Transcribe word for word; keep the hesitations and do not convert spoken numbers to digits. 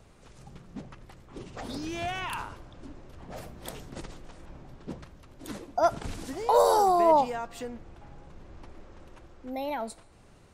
Yeah. Oh. Do they have oh. a veggie option? Man, I was